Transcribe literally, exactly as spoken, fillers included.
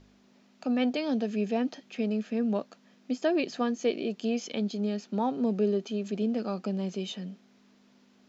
commenting on the revamped training framework Mister Ritz once said it gives engineers more mobility within the organisation